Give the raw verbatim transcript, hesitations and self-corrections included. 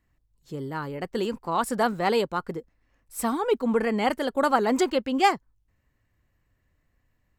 எல்லா இடத்துலயும் காசுதான் வேலைய பாக்குது. சாமி கும்பிடுற நேரத்துல கூடவா லஞ்சம் கேப்பீங்க?